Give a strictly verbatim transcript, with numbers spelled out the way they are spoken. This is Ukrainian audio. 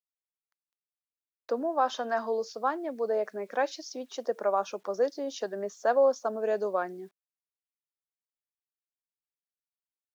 Тому ваше неголосування буде якнайкраще свідчити про вашу позицію щодо місцевого самоврядування.